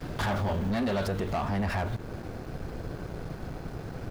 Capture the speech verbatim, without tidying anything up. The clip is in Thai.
ครับผมงั้นเดี๋ยวเราจะติดต่อให้นะครับ